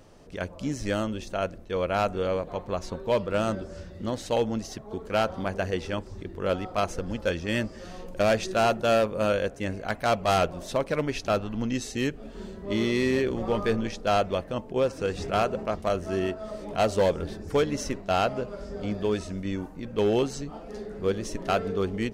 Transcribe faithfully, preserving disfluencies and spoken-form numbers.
que há quinze anos está deteriorado, a população cobrando, não só o município do Crato, mas da região, porque por ali passa muita gente. A estrada uh, tinha acabado, só que era uma estrada do município e o governo do estado acampou essa estrada para fazer as obras. Foi licitada em dois mil e doze, foi licitada em dois mil e